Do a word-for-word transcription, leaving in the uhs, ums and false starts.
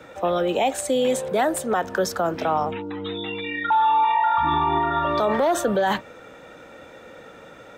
following axis, dan smart cruise control. Tombol sebelah